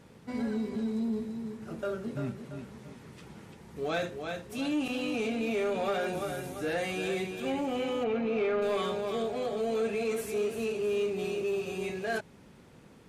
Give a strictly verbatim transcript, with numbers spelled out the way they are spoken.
والتين والزيتون وطور سينين